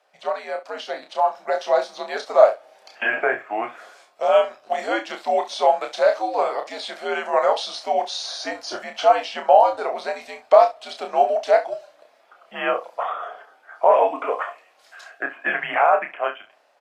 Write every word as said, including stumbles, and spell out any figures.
Johnny, I appreciate your time. Congratulations on yesterday. Yeah, thanks, boys. Um, we heard your thoughts on the tackle. Uh, I guess you've heard everyone else's thoughts since. Have you changed your mind that it was anything but just a normal tackle? Yeah. Oh, look, it's, it'd be hard to coach a